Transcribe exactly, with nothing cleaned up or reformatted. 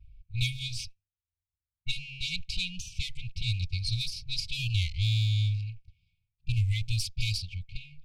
And it was in nineteen seventeen, I think. So let's, let's start now. Um, I'm going to read this passage, okay?